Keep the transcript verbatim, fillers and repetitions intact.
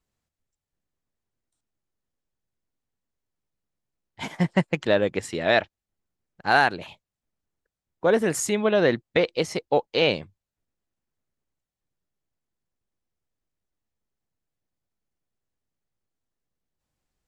Claro que sí. A ver, a darle. ¿Cuál es el símbolo del P S O E?